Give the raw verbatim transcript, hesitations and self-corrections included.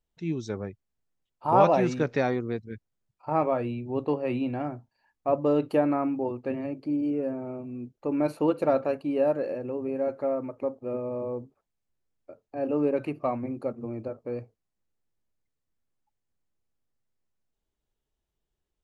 Use है भाई। हाँ बहुत यूज भाई। करते हैं आयुर्वेद में। हाँ भाई वो तो है ही ना। अब क्या नाम बोलते हैं कि अम, तो मैं सोच रहा था कि यार एलोवेरा का मतलब अ, एलोवेरा की फार्मिंग कर लूँ इधर पे।